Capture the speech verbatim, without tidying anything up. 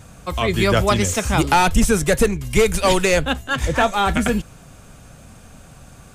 Oh, crazy, you have one Instagram. The artist is getting gigs out there. It have artists in